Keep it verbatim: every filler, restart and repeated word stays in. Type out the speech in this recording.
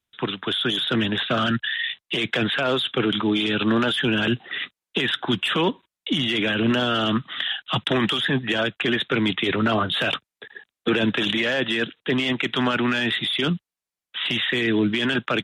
por supuesto ellos también estaban eh, cansados, pero el gobierno nacional escuchó y llegaron a, a puntos ya que les permitieron avanzar. Durante el día de ayer tenían que tomar una decisión, si se devolvían al parque